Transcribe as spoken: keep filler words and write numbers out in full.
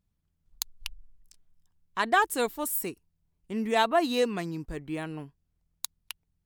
Adatewfo se nduaba ye ma nipadua no.